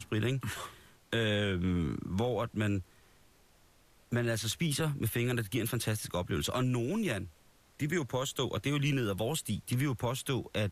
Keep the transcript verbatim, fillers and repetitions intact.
sprit, ikke? Øh, hvor at man, man altså spiser med fingrene, det giver en fantastisk oplevelse. Og nogen, Jan, de vil jo påstå, og det er jo lige ned ad vores sti, de vil jo påstå, at